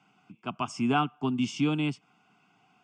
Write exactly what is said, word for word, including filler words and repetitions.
capacidad, condiciones